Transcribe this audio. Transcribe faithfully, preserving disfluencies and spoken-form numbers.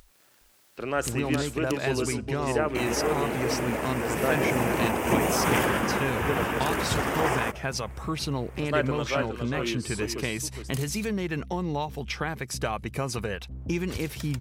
тринадцятий вірш видобули собі дірявий і Officer Kovac has a personal and emotional connection to this case and has even made an unlawful traffic stop because of it. Even if he